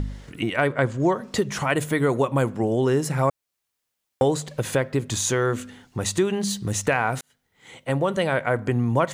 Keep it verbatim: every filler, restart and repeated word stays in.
I, I've worked to try to figure out what my role is, how I'm most effective to serve my students, my staff. And one thing I, I've been much